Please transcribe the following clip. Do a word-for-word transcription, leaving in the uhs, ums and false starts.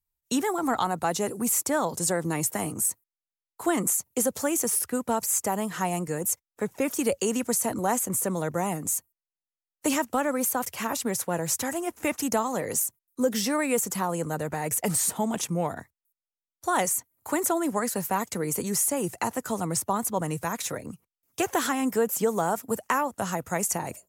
Even when we're on a budget, we still deserve nice things. Quince is a place to scoop up stunning high-end goods for fifty to eighty percent less than similar brands. They have buttery soft cashmere sweaters starting at fifty dollars, luxurious Italian leather bags, and so much more. Plus, Quince only works with factories that use safe, ethical, and responsible manufacturing. Get the high-end goods you'll love without the high price tag,